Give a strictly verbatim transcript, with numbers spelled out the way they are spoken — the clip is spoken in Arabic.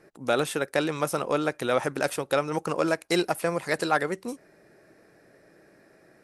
بلاش اتكلم مثلا اقول لك لو بحب الاكشن والكلام ده، ممكن اقول لك ايه الافلام والحاجات اللي عجبتني.